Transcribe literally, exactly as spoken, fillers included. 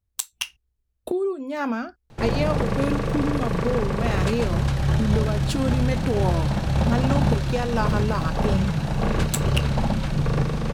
Kulu nyama aye obedo kulu mabor me aryo i lobo acholi me two ma lum oki aloka loka piny.